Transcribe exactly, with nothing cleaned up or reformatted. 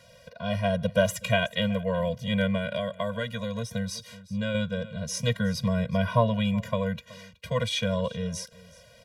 I had the best cat in the world. You know, my our, our regular listeners know that uh, Snickers, my, my Halloween-colored tortoiseshell, is